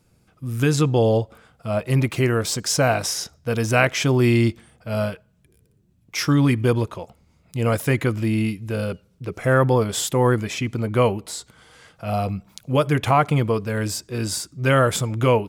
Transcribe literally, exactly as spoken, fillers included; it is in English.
visible uh, indicator of success that is actually uh, truly biblical. You know, I think of the the the parable or the story of the sheep and the goats. Um, what they're talking about there is is there are some goats.